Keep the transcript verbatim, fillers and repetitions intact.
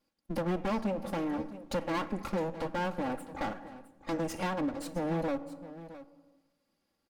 The rebuilding plan did not include the wildlife park, and these animals were relocated.